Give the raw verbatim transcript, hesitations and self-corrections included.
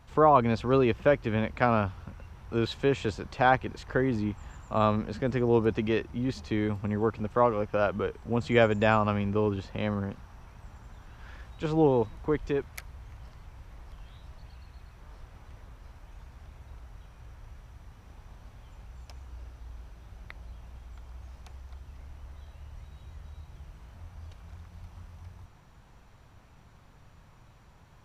frog, and it's really effective, and it kind of, those fish just attack it. It's crazy. Um, it's going to take a little bit to get used to when you're working the frog like that, but once you have it down, I mean, they'll just hammer it. Just a little quick tip.